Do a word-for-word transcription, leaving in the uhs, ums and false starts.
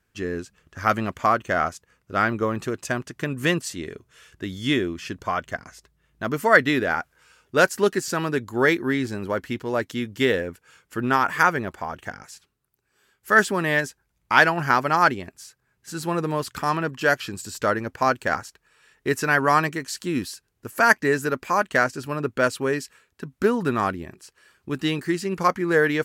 is to having a podcast that I'm going to attempt to convince you that you should podcast. Now, before I do that, let's look at some of the great reasons why people like you give for not having a podcast. First one is, I don't have an audience. This is one of the most common objections to starting a podcast. It's an ironic excuse. The fact is that a podcast is one of the best ways to build an audience. With the increasing popularity of